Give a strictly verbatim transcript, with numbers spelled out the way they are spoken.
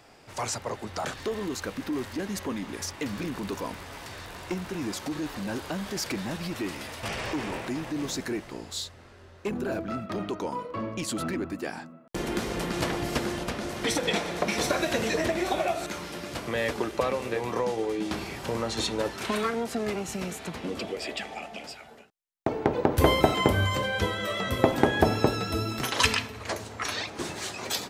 Farsa para ocultar. Todos los capítulos ya disponibles en Blim punto com. Entra y descubre el final antes que nadie ve El Hotel de los Secretos. Entra a Blim punto com y suscríbete ya. ¡Estás detenido! ¡Vámonos! Me culparon de un robo y un asesinato. Omar no se merece esto. No te puedes echar para atrás ahora.